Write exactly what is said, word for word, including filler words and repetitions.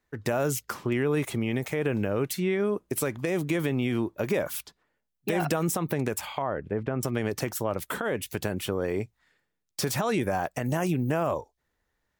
does clearly communicate a no to you, it's like they've given you a gift. They've yeah. done something that's hard. They've done something that takes a lot of courage potentially to tell you that. And now you know.